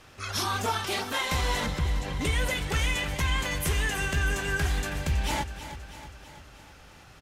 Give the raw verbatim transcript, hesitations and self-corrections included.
Hard Rock F M, music with